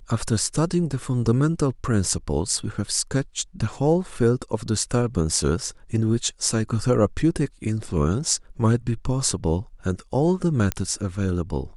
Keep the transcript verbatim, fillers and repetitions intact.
After studying the fundamental principles, we have sketched the whole field of disturbances in which psychotherapeutic influence might be possible and all the methods available.